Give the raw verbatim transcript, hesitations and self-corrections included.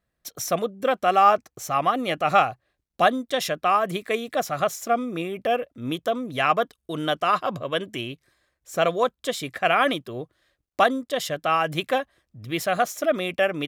समुद्रतलात् सामान्यतः पञ्चशताधिकैकसहस्रं मीटर् मितं यावत् उन्नताः भवन्ति, सर्वोच्चशिखराणि तु पञ्चशताधिकद्विसहस्रमीटर् मितानि भवन्ति।